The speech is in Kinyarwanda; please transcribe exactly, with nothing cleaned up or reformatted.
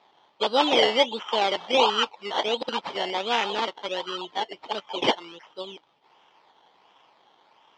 yaboneyeho gusaba ababyeyi kurushaho gukurikirana abana bakabarinda icyabatesha amasomo